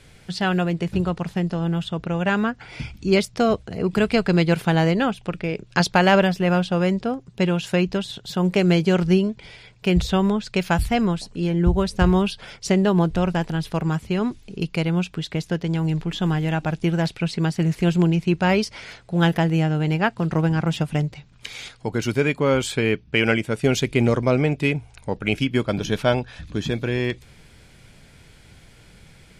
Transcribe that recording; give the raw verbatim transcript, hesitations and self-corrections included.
o sea, o noventa e cinco por cento do noso programa, e isto eu creo que é o que mellor fala de nós, porque as palabras levaos ao vento, pero os feitos son que mellor din quen somos, que facemos, e en Lugo estamos sendo o motor da transformación e queremos pois que isto teña un impulso maior a partir das próximas eleccións municipais cunha alcaldía do B N G con Rubén Arroxo frente. O que sucede coas eh, peonalizacións é que normalmente, ao principio, cando se fan, pois sempre